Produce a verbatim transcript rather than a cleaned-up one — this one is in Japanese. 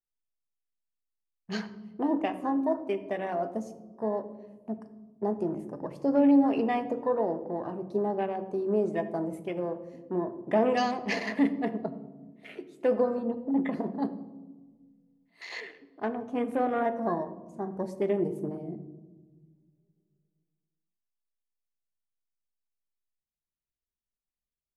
あ、なんか散歩って言ったら、私こう、なんか、なんていうんですか、こう人通りのいないところをこう歩きながらっていうイメージだったんですけど、もうガンガン人混みの中、あの喧騒の中を散歩してるんですね。